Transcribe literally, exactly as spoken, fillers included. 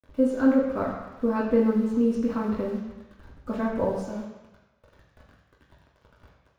His under-clerk, who had been on his knees behind him, got up also.